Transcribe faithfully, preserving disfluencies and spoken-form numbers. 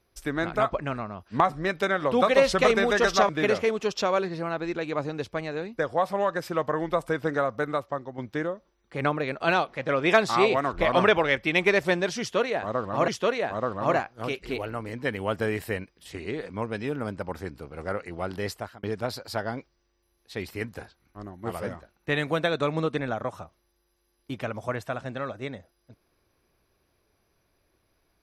vestimenta. No, no, no, no. Más mienten en los ¿Tú datos. Crees que, hay muchos que ¿Crees que hay muchos chavales que se van a pedir la equipación de España de hoy? ¿Te juegas algo a que si lo preguntas te dicen que las vendas van como un tiro? Que no, hombre, que no, ah, no, que te lo digan sí. Ah, bueno, claro. que, hombre, porque tienen que defender su historia. Claro, claro. Ahora, historia. Claro, claro. Ahora, no, que, que... Igual no mienten, igual te dicen, sí, hemos vendido el noventa por ciento, pero claro, igual de estas camisetas sacan seiscientas. No, no, muy fea. Ten en cuenta que todo el mundo tiene la roja y que a lo mejor esta la gente no la tiene.